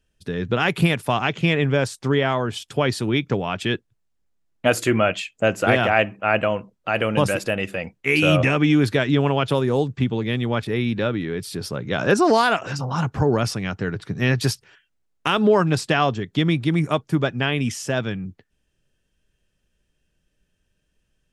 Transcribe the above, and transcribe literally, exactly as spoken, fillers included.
days, but I can't fo- I can't invest three hours twice a week to watch it. That's too much. That's yeah. I, I I don't I don't Plus invest anything. A E W so. has got, you want to watch all the old people again, you watch A E W. It's just like, yeah, there's a lot of there's a lot of pro wrestling out there that's, and it just, I'm more nostalgic. Give me give me up to about ninety-seven.